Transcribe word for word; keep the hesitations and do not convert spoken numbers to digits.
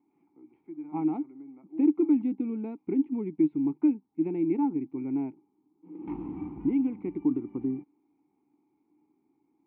ஆனால் தெற்கு பெல்ஜியத்தில் உள்ள பிரெஞ்சு மொழி பேசும் மக்கள் இதனை நிராகரித்துள்ளனர். நீங்கள் கேட்டுக்கொண்டிருப்பது